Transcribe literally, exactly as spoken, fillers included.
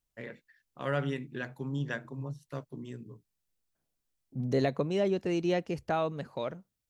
Ahora bien, la comida, ¿cómo has estado comiendo? De la comida yo te diría que he estado mejor.